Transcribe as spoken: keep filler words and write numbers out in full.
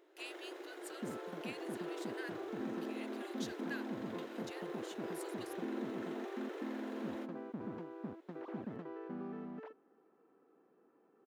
Gaming consoles four K रिझोल्यूशनात खेळ खेळूंक शकता तो म्हजेर विश्वासूच बसना.